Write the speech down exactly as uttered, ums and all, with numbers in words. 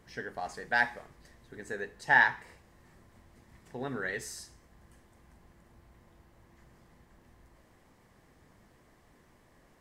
sugar phosphate backbone. So we can say that Taq polymerase